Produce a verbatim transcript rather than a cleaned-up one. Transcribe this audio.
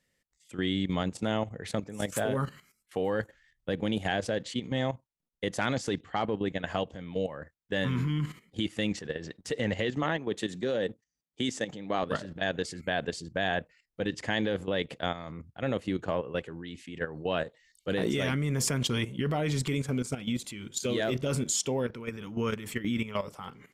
three months now or something like that. Four. Four. Like when he has that cheat meal, it's honestly probably going to help him more than mm-hmm. he thinks it is. In his mind, which is good, he's thinking, wow, this right. is bad, this is bad, this is bad. But it's kind of like, um, I don't know if you would call it like a refeed or what, but it's uh, yeah, like, I mean, essentially your body's just getting something it's not used to. So yep. it doesn't store it the way that it would if you're eating it all the time.